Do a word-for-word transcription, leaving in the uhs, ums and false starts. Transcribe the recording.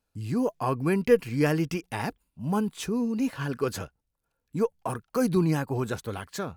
यो augmented reality app मन छुने खालको छ। यो अर्कै दुनियाँको हो जस्तो लाग्छ।